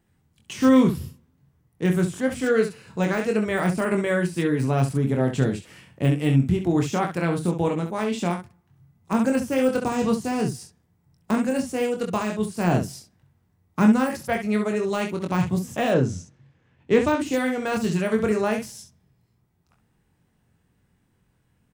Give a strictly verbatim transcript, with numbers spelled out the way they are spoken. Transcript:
Truth. If a scripture is, like I did a mar- I started a marriage series last week at our church, and, and people were shocked that I was so bold. I'm like, why are you shocked? I'm going to say what the Bible says. I'm going to say what the Bible says. I'm not expecting everybody to like what the Bible says. If I'm sharing a message that everybody likes,